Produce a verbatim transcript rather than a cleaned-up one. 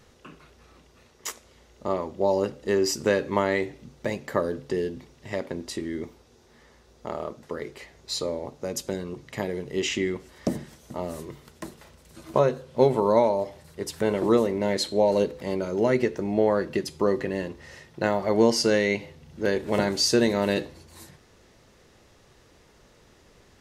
uh, wallet is that my bank card did happen to uh, break. So that's been kind of an issue. Um, but overall, it's been a really nice wallet, and I like it the more it gets broken in. Now, I will say that when I'm sitting on it,